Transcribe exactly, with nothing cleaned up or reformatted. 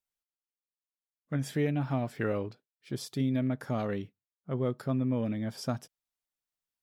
When three-and-a-half-year-old Justina Macari awoke on the morning of Saturday,